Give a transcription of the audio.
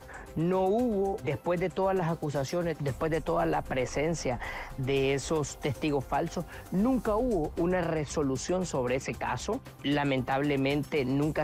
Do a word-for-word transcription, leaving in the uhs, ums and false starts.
No hubo, después de todas las acusaciones, después de toda la presencia de esos testigos falsos, nunca hubo una resolución sobre ese caso. Lamentablemente nunca